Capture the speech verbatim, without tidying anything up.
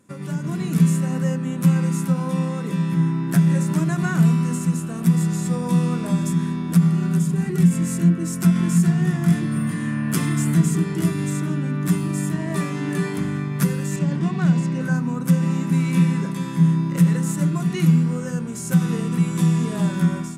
Protagonista de mi nueva historia, la que es buena amante si estamos solas, la que es feliz y siempre está presente, que está su tiempo solo en conocerme. Eres algo más que el amor de mi vida, eres el motivo de mis alegrías.